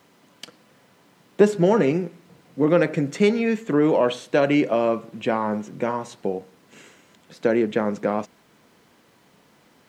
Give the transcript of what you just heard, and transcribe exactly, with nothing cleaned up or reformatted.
This morning, we're going to continue through our study of John's Gospel. Study of John's Gospel.